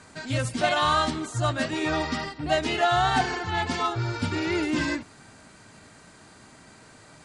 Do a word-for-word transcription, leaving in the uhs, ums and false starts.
y esperanza me dio de mirarme contigo.